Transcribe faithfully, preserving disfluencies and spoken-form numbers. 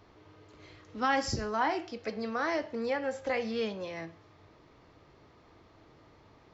Ваши лайки поднимают мне настроение.